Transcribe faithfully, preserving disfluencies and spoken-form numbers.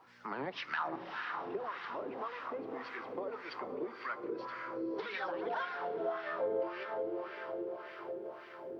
Marshmallow. George, Marshmallow Christmas is part of this complete breakfast.